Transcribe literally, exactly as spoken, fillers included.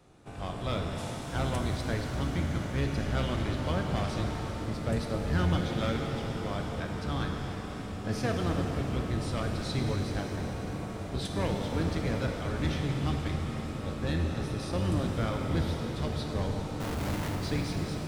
Part load. How long it stays pumping compared to how long it is bypassing is based on how much load is required at that time. Let's have another quick look inside to see what is happening. The scrolls, when together, are initially pumping, but then as the solenoid valve lifts the top scroll, it ceases.